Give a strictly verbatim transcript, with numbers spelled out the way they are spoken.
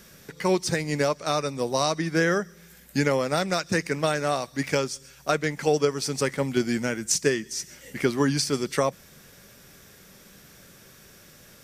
Coats hanging up out in the lobby there, you know, and I'm not taking mine off because I've been cold ever since I come to the United States because we're used to the tropics.